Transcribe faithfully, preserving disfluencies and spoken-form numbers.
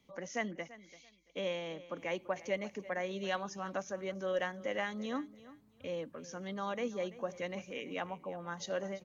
presente, eh, porque hay cuestiones que por ahí, digamos, se van resolviendo durante el año, eh, porque son menores, y hay cuestiones, eh, digamos, como mayores de